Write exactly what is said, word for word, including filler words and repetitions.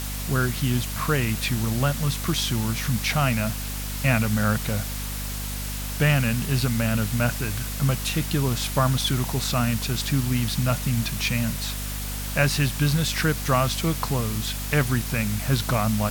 where he is prey to relentless pursuers from China and America. Bannon is a man of method, a meticulous pharmaceutical scientist who leaves nothing to chance. As his business trip draws to a close, everything has gone like